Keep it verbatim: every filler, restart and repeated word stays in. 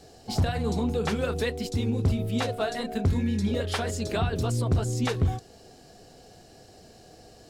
Ich deine Hunde höher, werd ich demotiviert, weil Anthem dominiert, scheißegal was noch passiert.